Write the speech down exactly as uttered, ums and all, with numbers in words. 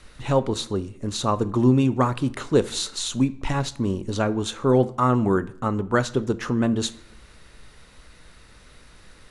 helplessly and saw the gloomy rocky cliffs sweep past me as I was hurled onward on the breast of the tremendous